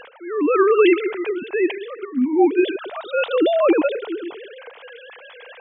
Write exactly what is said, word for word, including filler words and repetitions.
We are literally